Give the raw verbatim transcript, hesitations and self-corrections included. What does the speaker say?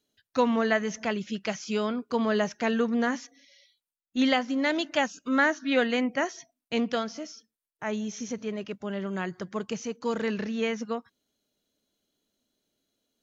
como la descalificación, como las calumnias y las dinámicas más violentas, entonces ahí sí se tiene que poner un alto, porque se corre el riesgo